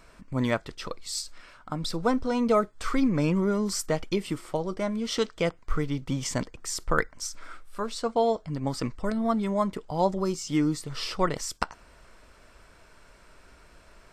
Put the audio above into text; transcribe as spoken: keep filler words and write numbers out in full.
when you have the choice. Um, so when playing, there are three main rules that if you follow them, you should get pretty decent experience. First of all, and the most important one, you want to always use the shortest path.